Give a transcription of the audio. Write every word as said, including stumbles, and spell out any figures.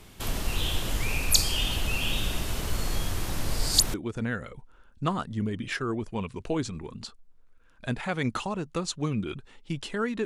With an arrow, not, you may be sure, with one of the poisoned ones. And having caught it thus wounded, he carried it